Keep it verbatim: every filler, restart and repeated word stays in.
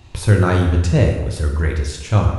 Sir naivete was her greatest charm.